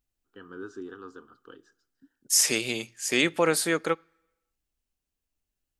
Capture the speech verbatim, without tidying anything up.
que en vez de seguir a los demás países. Sí, sí, por eso yo creo